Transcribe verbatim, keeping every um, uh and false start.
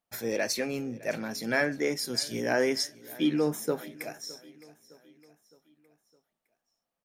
Federación Internacional de Sociedades Filosóficas.